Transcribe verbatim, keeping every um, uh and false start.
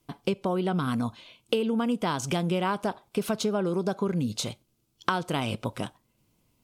e poi la mano e l'umanità sgangherata che faceva loro da cornice. Altra epoca.